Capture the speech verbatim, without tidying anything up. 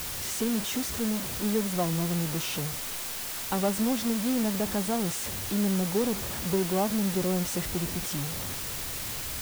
всеми чувствами ее взволнованной души. А возможно, ей иногда казалось, именно город был главным героем всех перипетий.